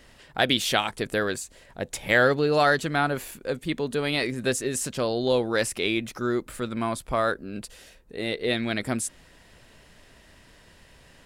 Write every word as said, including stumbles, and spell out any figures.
I'd be shocked if there was a terribly large amount of, of people doing it. This is such a low-risk age group for the most part, and and when it comes